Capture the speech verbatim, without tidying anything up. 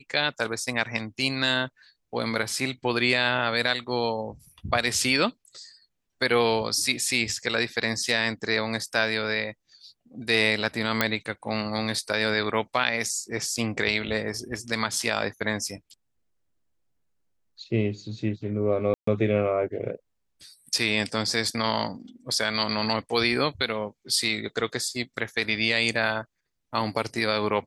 tal vez en Argentina o en Brasil podría haber algo parecido, pero sí, sí, es que la diferencia entre un estadio de, de Latinoamérica con un estadio de Europa es, es increíble, es, es demasiada diferencia. Sí, sí, sí, sin duda, no, no tiene nada que ver. Sí, entonces no, o sea, no, no, no he podido, pero sí, yo creo que sí preferiría ir a, a un partido de Europa.